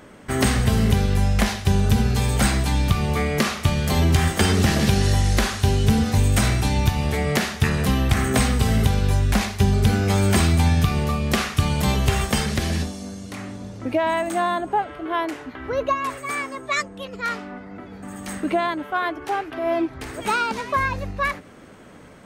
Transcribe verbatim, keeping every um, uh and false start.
We're going on a pumpkin hunt. We're going on a pumpkin hunt. We're going to find a pumpkin. We're going to find a pumpkin.